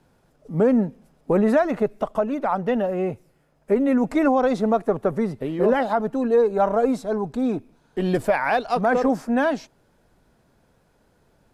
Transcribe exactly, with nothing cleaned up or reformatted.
من ولذلك التقاليد عندنا ايه؟ ان الوكيل هو رئيس المكتب التنفيذي. أيوه. اللائحه بتقول ايه؟ يا الرئيس الوكيل اللي فعال اكتر. ما شفناش